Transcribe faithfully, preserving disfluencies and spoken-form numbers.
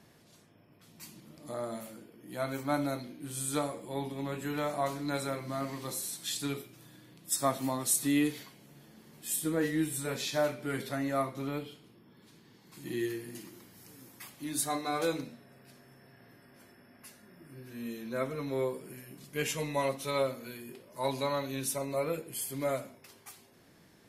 Yani mənlə üz-üzə olduğuna görə Aqil Nəzər məni burada sıxışdırıb çıxartmaq istəyir. Üstümə yüz lira şər böhtən yağdırır. E, insanların e, nə bilim o beş on manata e, aldanan insanları üstümə